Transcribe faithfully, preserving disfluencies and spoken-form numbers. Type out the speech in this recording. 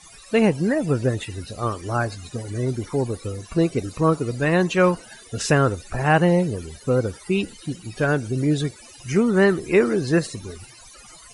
They had never ventured into Aunt Liza's domain before, but the plinkety-plunk of the banjo, the sound of padding, and the thud of feet keeping time to the music drew them irresistibly.